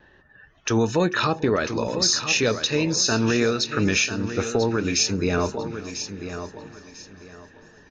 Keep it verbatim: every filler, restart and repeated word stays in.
To avoid copyright laws, she obtained Sanrio's permission before releasing the album.